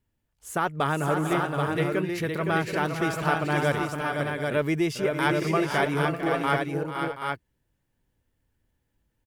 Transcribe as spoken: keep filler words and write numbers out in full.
सातवाहनहरूले डेक्कन क्षेत्रमा शान्ति स्थापना गरे र विदेशी आक्रमणकारीहरूको